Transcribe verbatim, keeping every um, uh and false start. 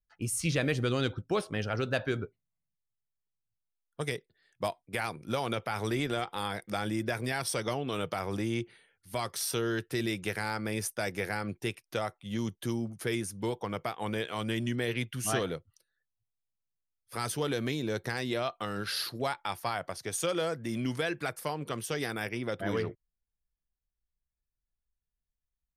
Et si jamais j'ai besoin d'un coup de pouce, bien, je rajoute de la pub. OK. Bon, regarde, là, on a parlé, là, en, dans les dernières secondes, on a parlé Voxer, Telegram, Instagram, TikTok, YouTube, Facebook. On a, on a, on a énuméré tout ouais. ça, là. François Lemay, là, quand il y a un choix à faire, parce que ça, là, des nouvelles plateformes comme ça, il en arrive à tous ben les oui. jours.